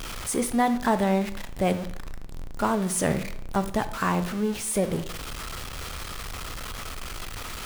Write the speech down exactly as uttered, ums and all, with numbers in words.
This is none other than Gulizar of the Ivory City.